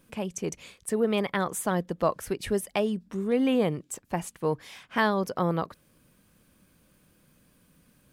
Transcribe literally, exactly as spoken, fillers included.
dedicated to women outside the box, which was a brilliant festival held on October